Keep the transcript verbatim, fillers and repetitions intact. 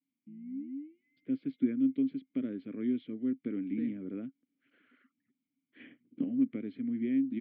Estás estudiando entonces para desarrollo de software, pero en línea, sí. ¿verdad? No, me parece muy bien. Yo